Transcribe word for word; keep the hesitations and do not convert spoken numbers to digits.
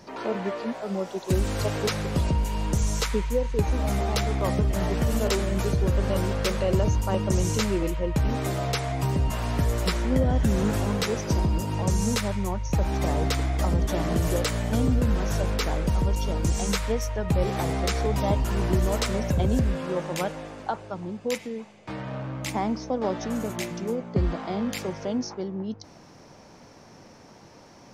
For booking or more details, check description. If you are facing any kind of problem in booking a room in this hotel, then you can tell us by commenting. We will help you. If you are new on this channel or you have not subscribed our channel yet, then you must subscribe our channel and press the bell icon so that you do not miss any video of our upcoming hotel. Thanks for watching the video till the end. So friends, will meet